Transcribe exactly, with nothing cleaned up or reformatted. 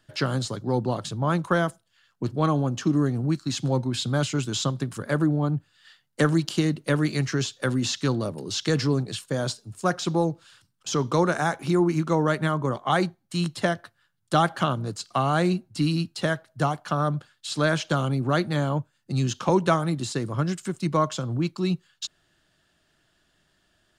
giants like Roblox and Minecraft. With one-on-one tutoring and weekly small group semesters, there's something for everyone, every kid, every interest, every skill level. The scheduling is fast and flexible. So go to, here you go right now, go to I D tech dot com. That's I D tech dot com slash Donnie right now and use code Donnie to save one hundred fifty bucks on weekly